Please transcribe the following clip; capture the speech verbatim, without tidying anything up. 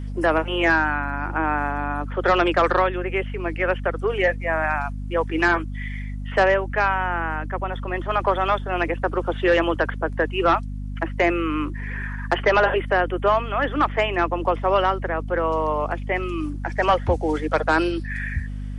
de venir a, a fotre una mica el rotllo, diguéssim, aquí a les tertúlies i a, i a opinar. Sabeu que, que quan es comença una cosa nostra en aquesta professió hi ha molta expectativa. Estem, estem a la vista de tothom, no? És una feina com qualsevol altra, però estem, estem al focus i, per tant,